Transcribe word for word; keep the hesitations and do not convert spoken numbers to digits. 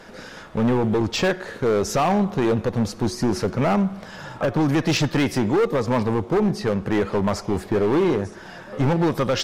У него был чек, саунд, и он потом спустился к нам. Это был две тысячи третий год, возможно, вы помните, он приехал в Москву впервые. Ему было тогда